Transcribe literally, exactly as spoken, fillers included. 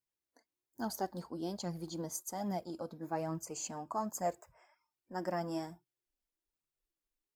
Na ostatnich ujęciach widzimy scenę i odbywający się koncert. Nagranie